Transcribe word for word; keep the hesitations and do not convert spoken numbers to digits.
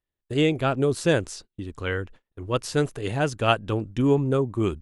They ain't got no sense, he declared, and what sense they has got don't do 'em no good.